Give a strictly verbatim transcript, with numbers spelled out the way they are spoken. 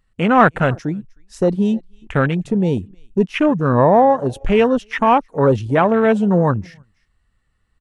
"In our country," said he, turning to me, "the children are all as pale as chalk or as yeller as an orange."